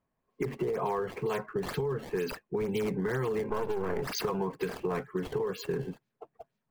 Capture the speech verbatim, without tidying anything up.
If there are select resources, we need merely mobilize some of the select resources.